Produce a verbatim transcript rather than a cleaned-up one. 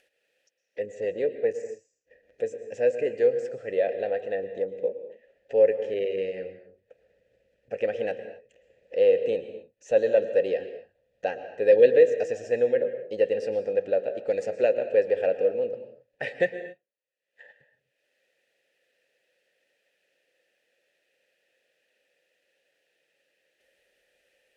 ¿En serio? Pues, pues, ¿sabes qué? Yo escogería la máquina del tiempo porque, porque imagínate, eh, Tin, sale la lotería, tan, te devuelves, haces ese número y ya tienes un montón de plata y con esa plata puedes viajar a todo el mundo.